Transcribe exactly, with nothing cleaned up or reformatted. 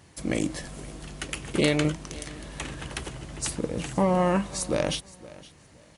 made in var slash